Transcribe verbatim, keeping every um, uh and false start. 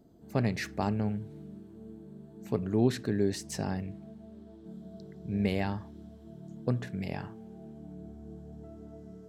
von Entspannung, von Losgelöstsein, mehr und mehr.